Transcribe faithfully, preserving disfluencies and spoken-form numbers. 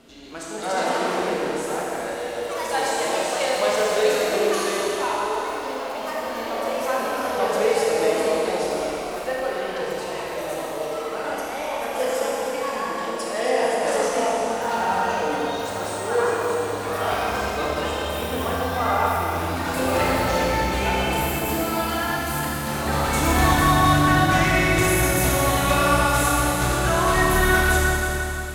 Mas como ah, mas às vezes eu não sei. Talvez também não pensa. Até pra gente a gente é, essas pessoas não parar.